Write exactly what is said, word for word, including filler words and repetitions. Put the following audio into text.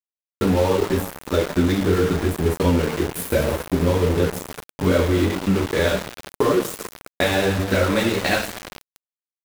more is like the leader, the business owner itself, you know, and that's where we look at first. And there are many aspects